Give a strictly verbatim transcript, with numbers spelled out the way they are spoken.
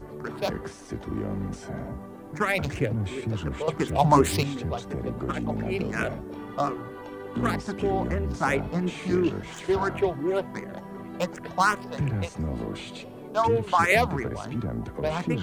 Ekscytujące. Friendship. The book is almost seems like an encyclopedia of practical insight into spiritual warfare. It's classic. It's known by everyone, but I think